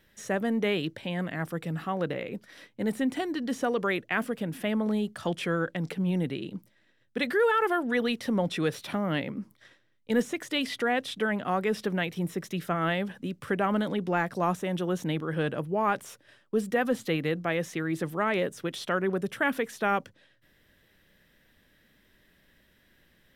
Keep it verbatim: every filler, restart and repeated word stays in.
seven-day Pan-African holiday, and it's intended to celebrate African family, culture, and community. But it grew out of a really tumultuous time. In a six-day stretch during August of nineteen sixty-five, the predominantly black Los Angeles neighborhood of Watts was devastated by a series of riots which started with a traffic stop